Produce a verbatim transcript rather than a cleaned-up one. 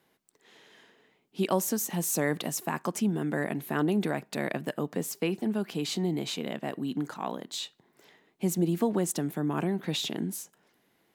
He also has served as faculty member and founding director of the Opus Faith and Vocation Initiative at Wheaton College. His Medieval Wisdom for Modern Christians,